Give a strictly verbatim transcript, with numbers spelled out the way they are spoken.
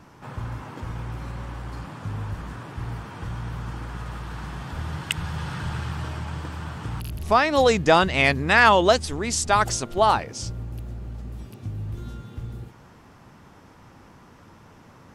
Finally done, and now let's restock supplies.